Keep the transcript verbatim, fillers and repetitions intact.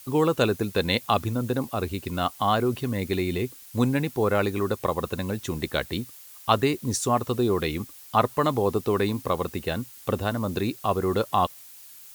ആഗോളതലത്തിൽ തന്നെ അഭിനന്ദനം അർഹിക്കുന്ന ആരോഗ്യമേഖലയിലെ മുന്നണിപ്പോരാളികളുടെ പ്രവർത്തനങ്ങൾ ചൂണ്ടിക്കാട്ടി, അതേ നിസ്വാർത്ഥതയോടെയും അർപ്പണബോധത്തോടെയും പ്രവർത്തിക്കാൻ പ്രധാനമന്ത്രി അവരോട് ആഹ്വാനം ചെയ്തു.